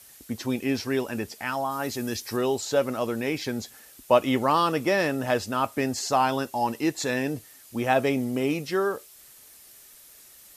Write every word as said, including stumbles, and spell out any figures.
between Israel and its allies in this drill, seven other nations. But Iran, again, has not been silent on its end. We have a major